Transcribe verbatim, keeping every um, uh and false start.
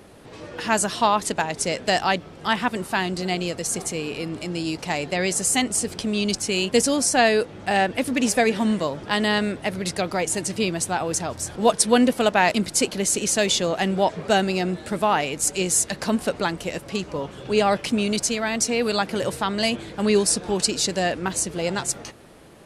has a heart about it that I I haven't found in any other city in, in the U K. There is a sense of community. There's also, um, everybody's very humble, and um, everybody's got a great sense of humour, so that always helps. What's wonderful about, in particular, City Social and what Birmingham provides is a comfort blanket of people. We are a community around here. We're like a little family, and we all support each other massively, and that's